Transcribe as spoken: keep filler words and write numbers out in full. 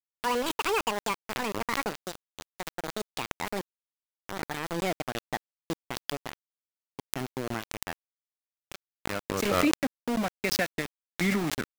Olen ehkä ajatellut ja olen jopa asunutkin pitkään. Asuin asun Göteborgissa pitkään kesä. Se on kuuma kesä. Se on pitkä kuuma kesä, se viluisa